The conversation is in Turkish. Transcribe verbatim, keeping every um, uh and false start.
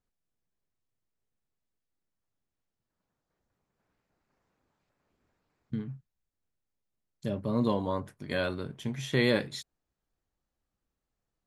Hı. Ya bana da o mantıklı geldi. Çünkü şeye işte